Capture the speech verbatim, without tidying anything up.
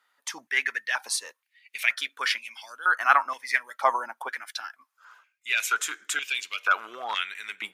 too big of a deficit if I keep pushing him harder, and I don't know if he's going to recover in a quick enough time. Yeah, so two two things about that. One, in the be-